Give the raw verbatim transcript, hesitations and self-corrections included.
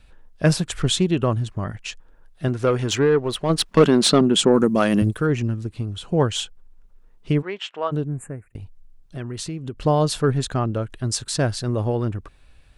Essex proceeded on his march, and though his rear was once put in some disorder by an incursion of the king's horse, he reached London in safety, and received applause for his conduct and success in the whole enterprise.